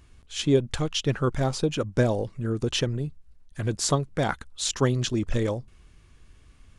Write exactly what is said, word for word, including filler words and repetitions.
She had touched in her passage a bell near the chimney, and had sunk back, strangely pale.